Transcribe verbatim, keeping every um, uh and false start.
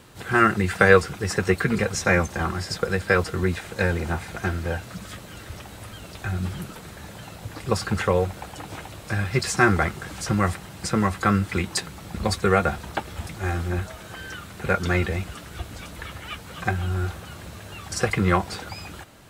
apparently failed, they said they couldn't get the sails down. I suspect they failed to reef early enough and uh, um, lost control, uh, hit a sandbank somewhere off, somewhere off Gunfleet, lost the rudder and uh, put out Mayday. Uh, second yacht